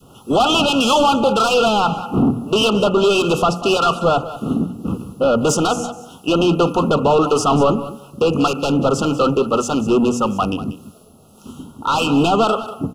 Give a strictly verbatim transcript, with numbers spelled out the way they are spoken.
Only when you want to drive a B M W in the first year of uh, uh, business, you need to put a bowl to someone, take my ten percent, twenty percent, give me some money. I never